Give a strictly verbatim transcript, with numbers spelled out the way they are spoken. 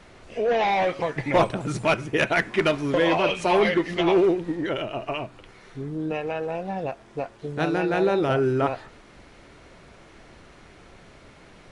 Oh, das war knapp. Oh, das war sehr knapp, das wäre über den Zaun geflogen. La la la la la la la la la la la.